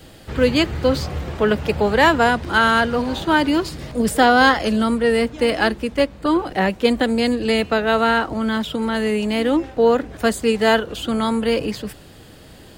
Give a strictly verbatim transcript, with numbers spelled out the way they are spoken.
Proyectos por los que cobraba a los usuarios, usaba el nombre de este arquitecto, a quien también le pagaba una suma de dinero por facilitar su nombre y su